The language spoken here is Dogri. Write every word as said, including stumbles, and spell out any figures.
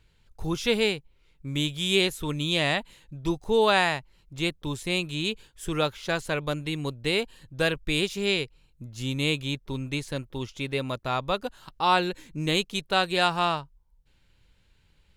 खुश हे? मिगी एह् सुनियै दुख होआ ऐ जे तुसें गी सुरक्षा सरबंधी मुद्दे दरपेश हे जि'नें गी तुं'दी संतुश्टी दे मताबक हल नेईं कीता गेआ हा।